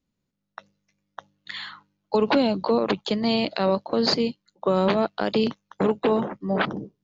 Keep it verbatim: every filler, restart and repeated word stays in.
urwego rukeneye abakozi rwaba ari urwo mu